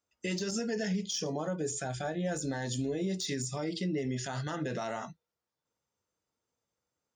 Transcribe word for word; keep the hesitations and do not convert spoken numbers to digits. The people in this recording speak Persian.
اجازه بدهید شما را به سفری از مجموعه چیزهایی که نمیفهمم ببرم.